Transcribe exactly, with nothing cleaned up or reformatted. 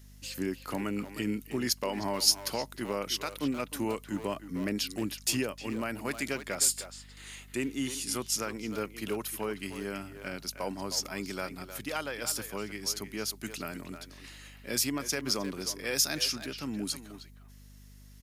Willkommen in Ulis Baumhaus, Talk über Stadt und Natur, über Mensch und Tier. Und mein heutiger Gast, den ich sozusagen in der Pilotfolge hier äh, des Baumhauses eingeladen habe, für die allererste Folge ist Tobias Bücklein. Und er ist jemand sehr Besonderes. Er ist ein studierter Musiker.